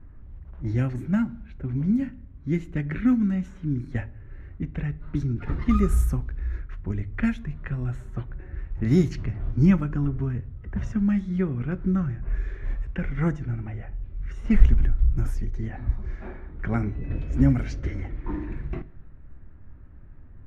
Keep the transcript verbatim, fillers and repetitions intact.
Я узнал, что у меня есть огромная семья, и тропинка, и лесок, в поле каждый колосок, речка, небо голубое. Это все мое, родное. Это родина моя. Всех люблю на свете я. Клан, с днем рождения!